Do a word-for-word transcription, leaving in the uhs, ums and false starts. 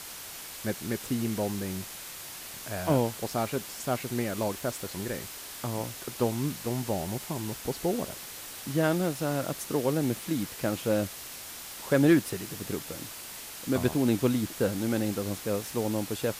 med, med teambonding eh, oh. och särskilt, särskilt med lagfester som grej. Oh. De, de var nog fan något på spåret. Gärna så här att Stråle med flit kanske skämmer ut sig lite för truppen. Med ja. betoning på lite. Nu menar jag inte att han ska slå någon på käften